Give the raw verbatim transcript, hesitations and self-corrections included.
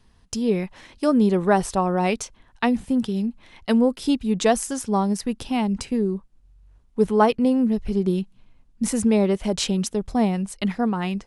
Dear, you'll need a rest, all right. I'm thinking, and we'll keep you just as long as we can, too." With lightning rapidity, Missus Meredith had changed their plans, in her mind,